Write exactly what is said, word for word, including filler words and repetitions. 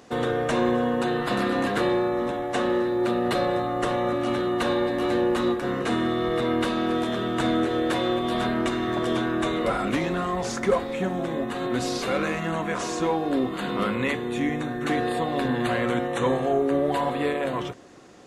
Scorpion, le soleil en Verseau, un Neptune, Pluton et le taureau en Vierge.